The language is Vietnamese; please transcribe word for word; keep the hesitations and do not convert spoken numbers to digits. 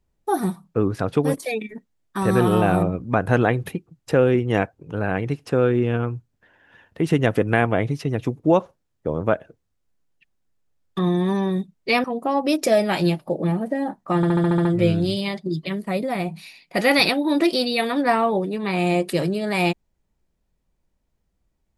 Wow. Ừ, xáo trúc ấy. Ơ chà. Ờ. Thế nên là bản thân là anh thích chơi nhạc, là anh thích chơi ờ, thích chơi nhạc Việt Nam và anh thích chơi nhạc Trung Quốc, kiểu như vậy. Ờ, em không có biết chơi loại nhạc cụ nào hết á. Còn về Ừ. nghe thì em thấy là thật ra là em cũng không thích i đi em lắm đâu, nhưng mà kiểu như là